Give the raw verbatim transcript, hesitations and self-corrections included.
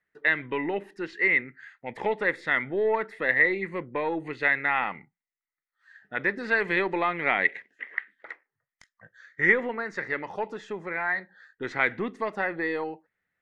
en beloftes in, want God heeft zijn woord verheven boven zijn naam. Nou, dit is even heel belangrijk. Heel veel mensen zeggen, ja, maar God is soeverein, dus hij doet wat hij wil.